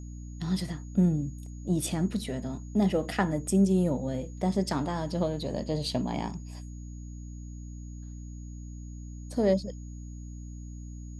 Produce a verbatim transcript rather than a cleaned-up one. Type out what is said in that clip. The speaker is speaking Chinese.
然后觉得嗯，以前不觉得，那时候看得津津有味，但是长大了之后就觉得这是什么呀？特别是